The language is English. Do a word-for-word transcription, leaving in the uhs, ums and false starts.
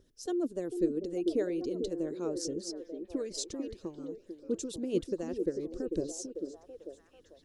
Some of their food they carried into their houses through a street hall, which was made for that very purpose.